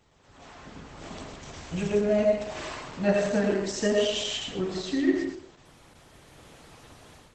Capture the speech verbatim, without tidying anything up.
Je vais mettre la feuille sèche au-dessus.